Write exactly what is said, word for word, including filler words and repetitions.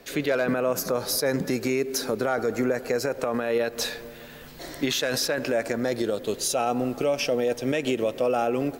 Figyelemmel azt a szent igét, a drága gyülekezet, amelyet Isten szent lelke megiratott számunkra, és amelyet megírva találunk